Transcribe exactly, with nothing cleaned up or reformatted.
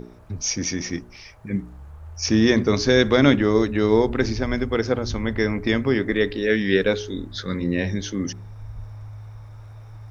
Sí, sí, sí. En- Sí, entonces, bueno, yo, yo precisamente por esa razón me quedé un tiempo. Yo quería que ella viviera su, su niñez en su